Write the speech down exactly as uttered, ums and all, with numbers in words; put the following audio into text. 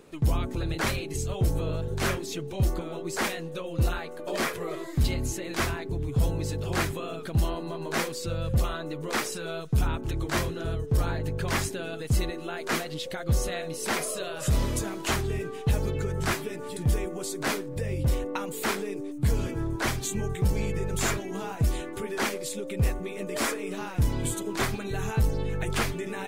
The rock lemonade is over. Close your boca while we spend dough like Oprah. Jet set like when we homies at Hova. Come on Mama Rosa, Ponderosa. Pop the Corona, ride the coaster. Let's hit it like legend Chicago Sammy Sosa. Summertime chillin', have a good living. Today was a good day, I'm feeling good. Smoking weed and I'm so high. Pretty ladies looking at me and they say hi. Gusto kong tikman lahat, I can't deny.